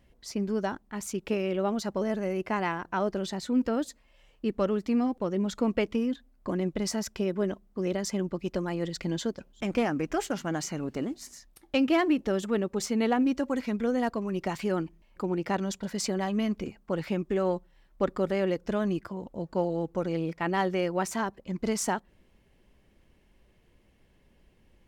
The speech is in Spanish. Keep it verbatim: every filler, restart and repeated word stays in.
sin duda, así que lo vamos a poder dedicar a, a otros asuntos. Y por último, podemos competir con empresas que, bueno, pudieran ser un poquito mayores que nosotros. ¿En qué ámbitos nos van a ser útiles? ¿En qué ámbitos? Bueno, pues en el ámbito, por ejemplo, de la comunicación. Comunicarnos profesionalmente, por ejemplo, por correo electrónico o co- por el canal de WhatsApp empresa.